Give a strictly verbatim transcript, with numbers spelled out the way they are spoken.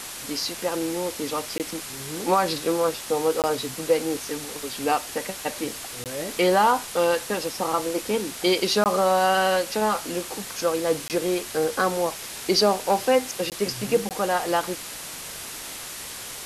T'es super mignon, t'es gentil et tout. Mmh. Moi, j'étais moi, j'étais en mode, oh, j'ai tout gagné, c'est bon, je suis là, t'as capté. Ouais. Et là, euh, tu vois, je sors avec elle. Et genre, euh, tu vois, le couple, genre, il a duré euh, un mois. Et genre, en fait, je vais t'expliquer pourquoi la, la